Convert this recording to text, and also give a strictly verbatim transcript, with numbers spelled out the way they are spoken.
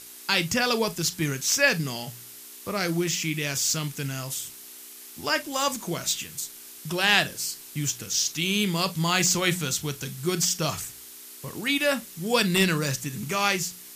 I'd tell her what the spirit said and all, but I wish she'd ask something else. Like love questions. Gladys used to steam up my surface with the good stuff, but Rita wasn't interested in guys.